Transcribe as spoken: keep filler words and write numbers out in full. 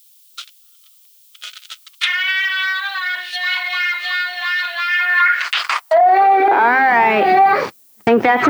All right. I think that's